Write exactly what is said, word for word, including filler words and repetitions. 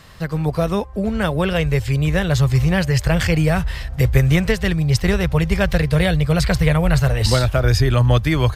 Se ha convocado una huelga indefinida en las oficinas de extranjería dependientes del Ministerio de Política Territorial. Nicolás Castellano, buenas tardes. Buenas tardes, sí. Los motivos